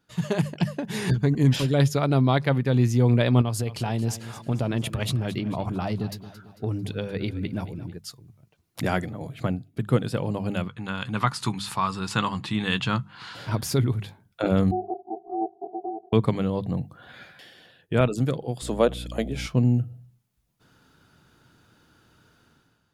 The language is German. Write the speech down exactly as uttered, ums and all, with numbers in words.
im Vergleich zu anderen Marktkapitalisierungen da immer noch sehr klein ist und dann entsprechend halt eben auch leidet und äh, eben mit nach unten gezogen wird. Ja, genau. Ich meine, Bitcoin ist ja auch noch in der, in der, in der Wachstumsphase, ist ja noch ein Teenager. Absolut. Ähm, vollkommen in Ordnung. Ja, da sind wir auch soweit eigentlich schon